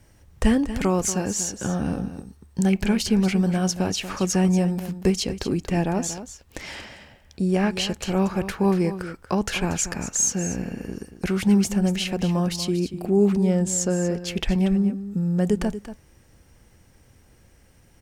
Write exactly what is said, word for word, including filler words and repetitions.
Ten proces e, najprościej możemy nazwać wchodzeniem w bycie tu i teraz. I jak się trochę człowiek otrzaska z różnymi stanami świadomości, głównie z ćwiczeniem medytacyjnym,